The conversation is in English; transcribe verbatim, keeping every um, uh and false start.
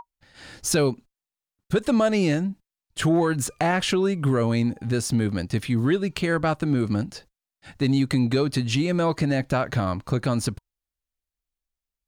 So put the money in towards actually growing this movement. If you really care about the movement, then you can go to G M L Connect dot com, click on support.